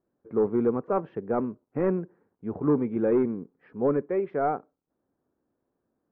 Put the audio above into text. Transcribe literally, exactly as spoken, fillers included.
להוביל למצב שגם הן יוכלו מגילאים שמונה תשע